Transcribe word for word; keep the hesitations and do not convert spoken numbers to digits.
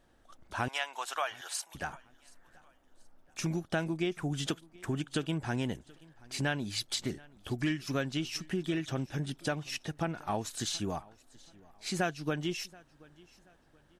방해한 것으로 알려졌습니다. 중국 당국의 조직적, 조직적인 방해는 지난 이십칠일 독일 주간지 슈필겔 전 편집장 슈테판 아우스트 씨와 시사 주간지 슈,